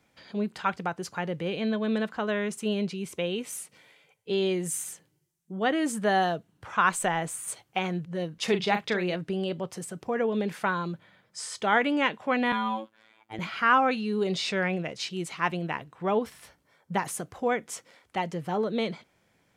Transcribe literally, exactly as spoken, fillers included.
and we've talked about this quite a bit in the Women of Color C N G space, is what is the process and the trajectory of being able to support a woman from starting at Cornell, and how are you ensuring that she's having that growth, that support, that development?